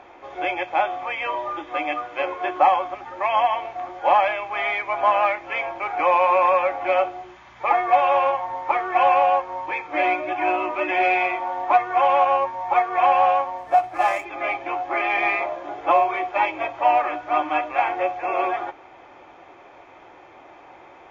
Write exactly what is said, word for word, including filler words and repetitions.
Sing it as we used to sing it, fifty thousand strong, while we were marching to Georgia. Hurrah, hurrah, we bring the Jubilee. Hurrah, hurrah, the flag to make you free. So we sang the chorus from Atlanta to